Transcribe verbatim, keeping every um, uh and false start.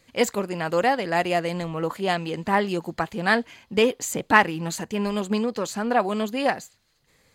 Es coordinadora del área de neumología ambiental y ocupacional de SEPAR y nos atiende unos minutos. Sandra, buenos días.